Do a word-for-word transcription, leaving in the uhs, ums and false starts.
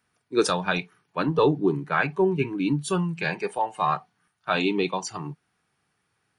呢個就係搵到緩解供應鏈樽頸嘅方法，喺美國尋